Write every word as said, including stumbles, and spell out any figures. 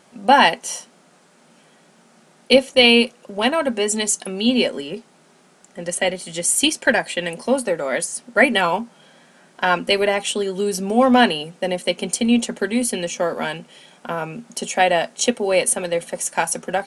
But if they went out of business immediately and decided to just cease production and close their doors right now, um, they would actually lose more money than if they continued to produce in the short run um, to try to chip away at some of their fixed costs of production.